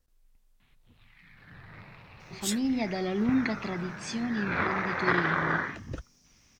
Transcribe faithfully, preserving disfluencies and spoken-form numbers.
La famiglia dalla lunga tradizione imprenditoriale.